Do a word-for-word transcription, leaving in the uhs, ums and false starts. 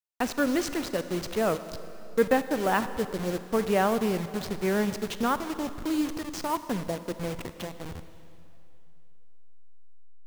As for Mister Sedley's jokes, Rebecca laughed at them with a cordiality and perseverance which not a little pleased and softened that good-natured gentleman.